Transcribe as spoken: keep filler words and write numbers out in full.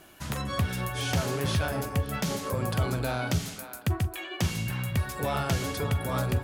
ช่างไม่ใช่คนธรรมดาว่างทุกวัน